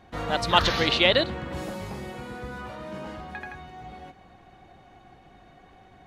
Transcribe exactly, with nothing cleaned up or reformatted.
That's much appreciated.